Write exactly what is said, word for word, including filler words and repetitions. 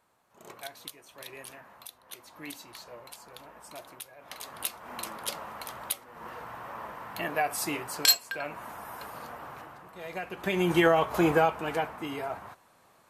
It actually gets right in there. It's greasy, so it's uh, it's not too bad. And that's seated, so that's done. Okay, I got the painting gear all cleaned up, and I got the uh,